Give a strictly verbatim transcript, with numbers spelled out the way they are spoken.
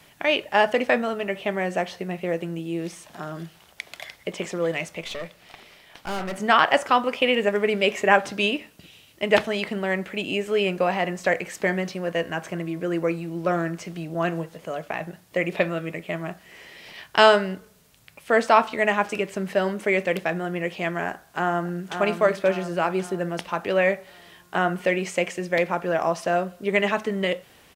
Alright, a thirty-five millimeter camera is actually my favorite thing to use. Um, it takes a really nice picture. Um, it's not as complicated as everybody makes it out to be. And definitely you can learn pretty easily and go ahead and start experimenting with it, and that's going to be really where you learn to be one with the thirty-five millimeter camera. Um, first off, you're going to have to get some film for your thirty-five millimeter camera. Um, twenty-four um, exposures is obviously the most popular. Um, thirty-six is very popular also. You're going to have to